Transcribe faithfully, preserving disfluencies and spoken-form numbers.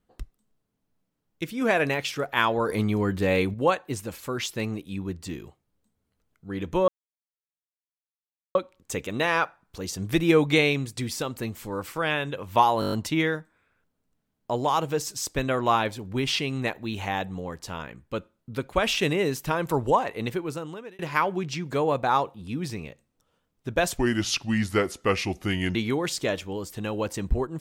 If you had an extra hour in your day, what is the first thing that you would do? Read a book, take a nap, play some video games, do something for a friend, volunteer. A lot of us spend our lives wishing that we had more time. But the question is, time for what? And if it was unlimited, how would you go about using it? The best way to squeeze that special thing into your schedule is to know what's important